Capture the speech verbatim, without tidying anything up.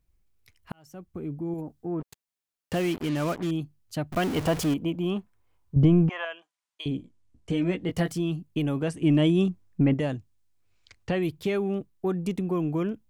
Ha sappo e go'o Aut tawi ina waɗi cappanɗe tati e ɗiɗi dingiral e temerɗe tati e nogas e nayi medal. Tawi kewu udditgol ngol